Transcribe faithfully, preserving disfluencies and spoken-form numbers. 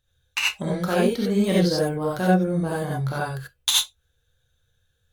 Omukayitu linnya Luzarwa wa kabiri mu baana mukaaga.